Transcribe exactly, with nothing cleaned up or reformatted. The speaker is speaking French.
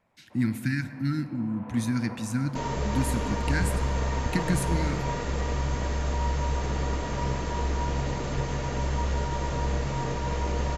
et en faire un ou plusieurs épisodes de ce podcast, quel que soit